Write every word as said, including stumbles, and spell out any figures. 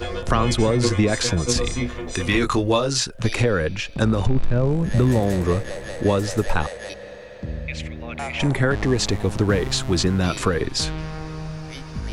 France was the excellency, the vehicle was the carriage, and the Hotel de Londres was the palace. The characteristic of the race was in that phrase.